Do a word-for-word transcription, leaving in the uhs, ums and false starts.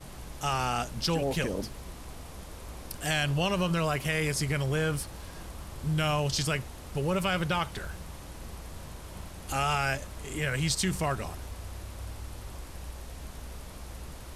uh, Joel, Joel killed. killed. And one of them, they're like, hey, is he going to live? No. She's like, but what if I have a doctor? Uh, you know, he's too far gone.